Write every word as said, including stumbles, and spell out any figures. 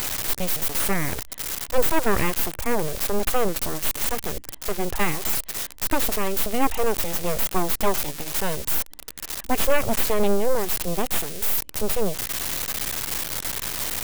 taken for fraud, and several acts of Parliament from the time of George the Second have been passed, specifying severe penalties against those guilty of the offence, which, notwithstanding numerous convictions, continues.